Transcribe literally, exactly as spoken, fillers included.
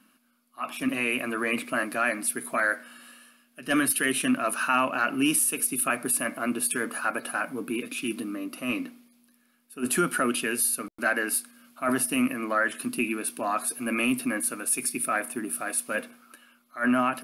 Option A and the range plan guidance require a demonstration of how at least sixty-five percent undisturbed habitat will be achieved and maintained. So the two approaches, so that is harvesting in large contiguous blocks and the maintenance of a sixty-five thirty-five split, are not